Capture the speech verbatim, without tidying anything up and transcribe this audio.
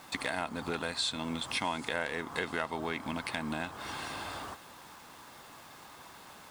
to get out nevertheless, and I'm going to try and get out every other week when I can now.